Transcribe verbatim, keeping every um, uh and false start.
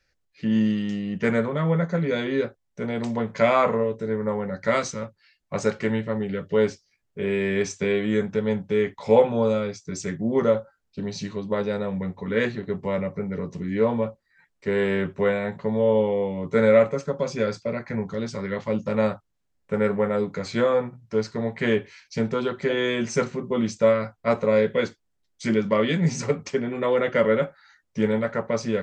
y tener una buena calidad de vida, tener un buen carro, tener una buena casa, hacer que mi familia pues eh, esté evidentemente cómoda, esté segura, que mis hijos vayan a un buen colegio, que puedan aprender otro idioma, que puedan como tener hartas capacidades para que nunca les haga falta nada, tener buena educación. Entonces como que siento yo que el ser futbolista atrae pues si les va bien y son- tienen una buena carrera, tienen la capacidad